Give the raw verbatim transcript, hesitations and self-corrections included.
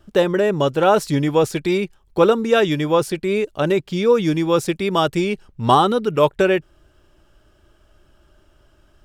તેમણે Madras university, Columbia university અને Keio યુનિવર્સિટીમાંથી માનદ doctorate